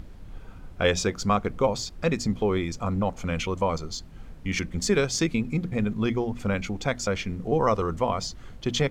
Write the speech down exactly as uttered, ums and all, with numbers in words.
A S X Market Goss and its employees are not financial advisors. You should consider seeking independent legal, financial, taxation or other advice to check